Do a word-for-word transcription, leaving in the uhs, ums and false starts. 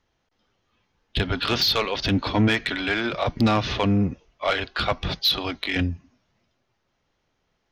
Der Begriff soll auf den Comic "Li'l Abner" von Al Capp zurückgehen.